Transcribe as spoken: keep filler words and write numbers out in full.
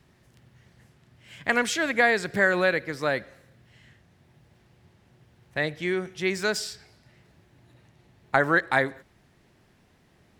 And I'm sure the guy who's a paralytic is like, thank you, Jesus. I, re- I,